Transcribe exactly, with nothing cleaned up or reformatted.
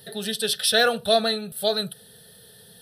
ecologistas que cheiram, comem, fodem.